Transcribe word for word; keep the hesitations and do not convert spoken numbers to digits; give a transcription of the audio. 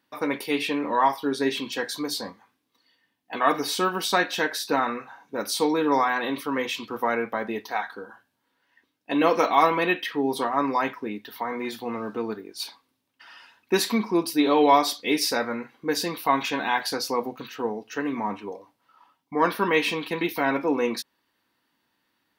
authentication or authorization checks missing? And are the server-side checks done that solely rely on information provided by the attacker? And note that automated tools are unlikely to find these vulnerabilities. This concludes the OWASP A seven Missing Function Access Level Control training module. More information can be found at the links